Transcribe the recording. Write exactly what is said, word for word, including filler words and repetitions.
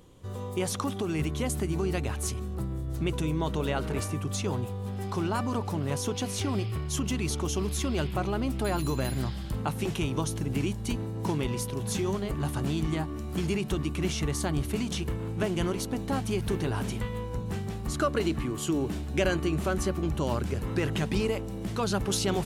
E ascolto le richieste di voi ragazzi. Metto in moto le altre istituzioni. Collaboro con le associazioni. Suggerisco soluzioni al Parlamento e al Governo affinché i vostri diritti, come l'istruzione, la famiglia, il diritto di crescere sani e felici, vengano rispettati e tutelati. Scopri di più su garanteinfanzia punto org per capire cosa possiamo